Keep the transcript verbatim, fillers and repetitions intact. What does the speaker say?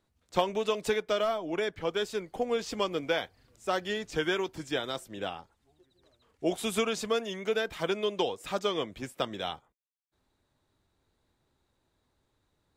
정부 정책에 따라 올해 벼 대신 콩을 심었는데 싹이 제대로 트지 않았습니다. 옥수수를 심은 인근의 다른 논도 사정은 비슷합니다.